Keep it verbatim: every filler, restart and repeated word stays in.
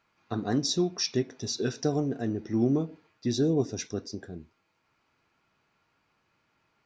Am Anzug steckt des Öfteren eine Blume, die Säure verspritzen kann.